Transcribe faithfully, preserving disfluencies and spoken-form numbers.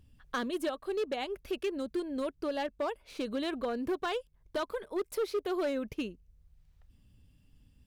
আমি যখনই ব্যাঙ্ক থেকে নতুন নোট তোলার পর সেগুলোর গন্ধ পাই, তখন উচ্ছ্বসিত হয়ে উঠি।